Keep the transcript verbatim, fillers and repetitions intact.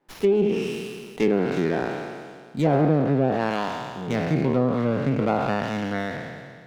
See? They don't do that. Yeah, we don't do that. Yeah, people don't really think about that anymore.